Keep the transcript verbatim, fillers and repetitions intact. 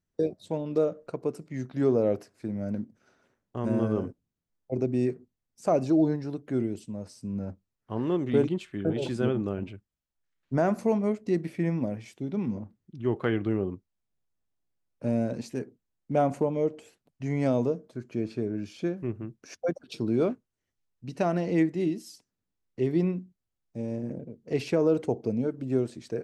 Ve sonunda kapatıp yüklüyorlar artık filmi. Yani e, Anladım. orada bir sadece oyunculuk görüyorsun aslında. Anladım. Böyle İlginç bir film. Hiç izlemedim daha önce. Man from Earth diye bir film var. Hiç duydun mu? Yok, hayır, duymadım. E, işte Man from Earth dünyalı Türkçe'ye çevirişi. Hı hı. Şöyle açılıyor. Bir tane evdeyiz. Evin e, eşyaları toplanıyor. Biliyoruz işte